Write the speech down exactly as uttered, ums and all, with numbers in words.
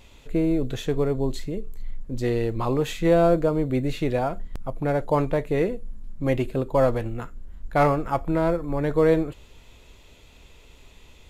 কে উদ্দেশ্য করে বলছি যে মালয়েশিয়াগামী বিদেশিরা আপনারা কন্টাকে মেডিকেল করাবেন না, কারণ আপনার মনে করেন